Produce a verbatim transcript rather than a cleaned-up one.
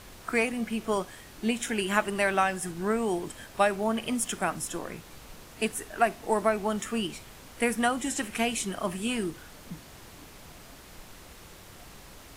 creating people literally having their lives ruled by one Instagram story. It's like, or by one tweet. There's no justification of you